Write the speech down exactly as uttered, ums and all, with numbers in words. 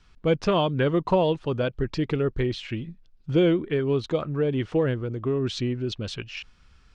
But Tom never called for that particular pastry, though it was gotten ready for him when the girl received his message.